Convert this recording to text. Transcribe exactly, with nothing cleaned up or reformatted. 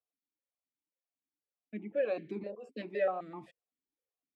Et du coup, j'allais te demander si tu avais un un